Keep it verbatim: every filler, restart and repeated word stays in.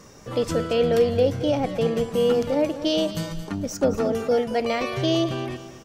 छोटे छोटे लोई लेके हथेली पे धर के इसको गोल गोल बना के